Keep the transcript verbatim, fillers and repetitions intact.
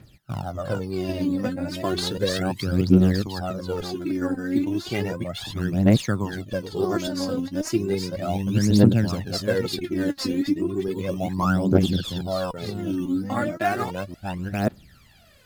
Um, coming in, and as far as severity goes, those who are more severe, people who can't have more severe, and they struggle with mental illness and seeing they need help. And then sometimes like severity severe to people who maybe have more mild, mild, who aren't bad enough.